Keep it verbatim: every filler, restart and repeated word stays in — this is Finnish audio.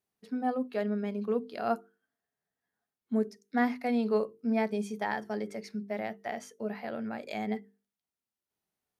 jos mä menen lukioon, niin mä menen niinku lukioon. Mutta mä ehkä niinku mietin sitä, että valitseks mä periaatteessa urheilun vai en.